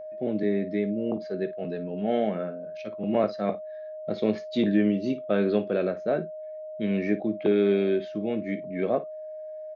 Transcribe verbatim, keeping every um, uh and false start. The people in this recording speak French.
dépend des des moods, ça dépend des moments, heu, chaque moment a sa a son style de musique. Par exemple, à la salle, mmh, j'écoute, heu, souvent du du rap.